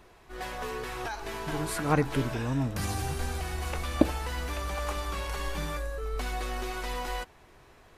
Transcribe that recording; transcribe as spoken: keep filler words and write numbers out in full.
Burası garip durdu lan o zaman.